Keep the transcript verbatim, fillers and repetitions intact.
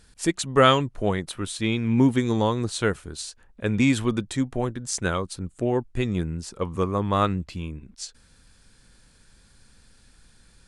Six brown points were seen moving along the surface, and these were the two pointed snouts and four pinions of the lamantines.